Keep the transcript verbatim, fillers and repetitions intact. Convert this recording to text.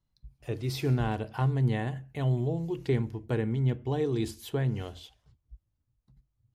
Adicionar amanhã é um longo tempo para minha playlist sueños